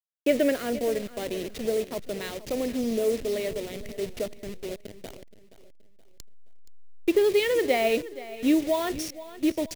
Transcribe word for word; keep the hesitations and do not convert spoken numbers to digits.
Give them an onboarding buddy to really help them out, someone who knows the lay of the land because they've just been through it themselves. Because at the end of the day, you want people